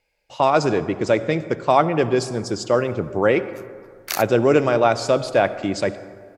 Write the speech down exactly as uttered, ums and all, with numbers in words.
positive, because I think the cognitive dissonance is starting to break. As I wrote in my last Substack piece, I